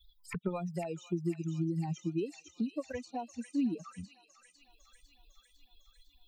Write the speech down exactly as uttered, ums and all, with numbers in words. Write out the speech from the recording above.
Сопровождающие выгрузили наши вещи и, попрощавшись, уехали.